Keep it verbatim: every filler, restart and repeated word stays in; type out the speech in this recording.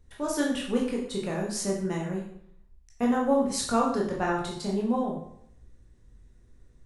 "'Twasn't wicked to go," said Mary, "and I won't be scolded about it any more."